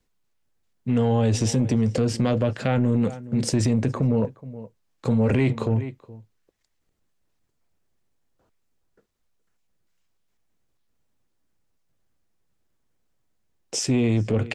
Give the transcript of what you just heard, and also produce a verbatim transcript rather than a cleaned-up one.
No, ese sentimiento es más bacano, no- se siente como, como rico. Sí,